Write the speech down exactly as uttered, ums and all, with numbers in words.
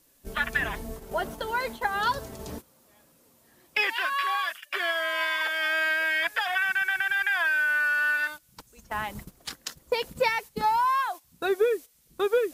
What's the word, Charles? It's a casket! We tied. Tic-tac-toe! Baby! Baby!